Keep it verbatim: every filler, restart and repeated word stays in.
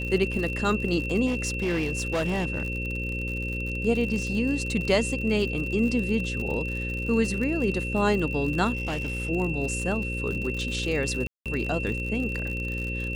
that it can accompany any experience whatever. Yet it is used to designate an individual who is really definable not by the formal selfhood which he shares with every other thinker,